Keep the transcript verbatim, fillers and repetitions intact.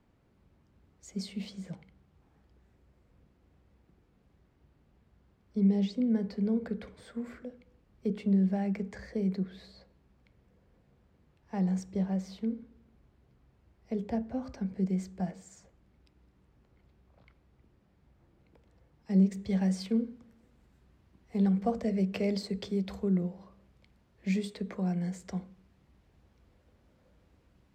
C'est suffisant. Imagine maintenant que ton souffle est une vague très douce. À l'inspiration, elle t'apporte un peu d'espace. À l'expiration, elle emporte avec elle ce qui est trop lourd, juste pour un instant.